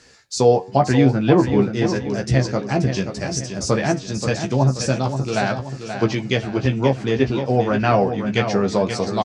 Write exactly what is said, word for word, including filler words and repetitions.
So what they're using in Liverpool is a, a test called antigen test. And so the antigen test, you don't have to send off to the lab, but you can get it within roughly a little over an hour, you can get your results. So